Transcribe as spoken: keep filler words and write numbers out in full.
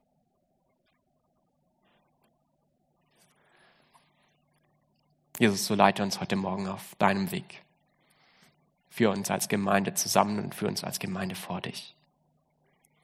Jesus, so leite uns heute Morgen auf deinem Weg. Führ uns als Gemeinde zusammen und führ uns als Gemeinde vor dich.